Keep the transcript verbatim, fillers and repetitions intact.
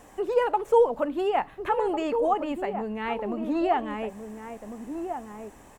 เฮี้ยต้องสู้กับคนเฮี้ยถ้ามึงดีกูก็ดีใส่มึงไงแต่มึงเฮี้ยไงแต่มึงเฮี้ยไง